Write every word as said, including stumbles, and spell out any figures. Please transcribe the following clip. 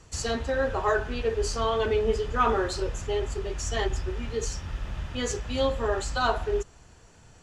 center, the heartbeat of the song. I mean, he's a drummer, so it stands to make sense, but he just, he has a feel for our stuff. And